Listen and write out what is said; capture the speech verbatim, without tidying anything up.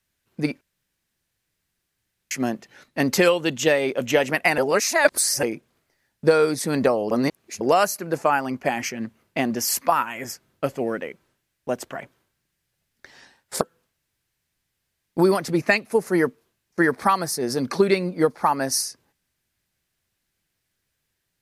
the until the day of judgment, and it will see those who indulge in the lust of defiling passion and despise authority. Let's pray. We want to be thankful for your for your promises, including your promise